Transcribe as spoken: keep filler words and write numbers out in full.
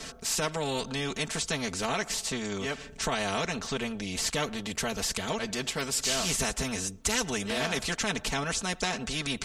several new interesting exotics to yep. try out, including the Scout. Did you try the Scout? I did try the Scout. Jeez, that thing is deadly, man. Yeah. If you're trying to counter-snipe that in PvP,